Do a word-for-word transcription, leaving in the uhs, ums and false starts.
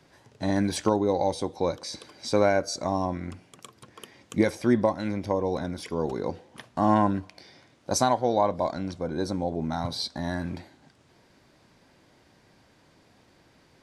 and the scroll wheel also clicks. So that's, um, you have three buttons in total and the scroll wheel. Um, that's not a whole lot of buttons, but it is a mobile mouse, and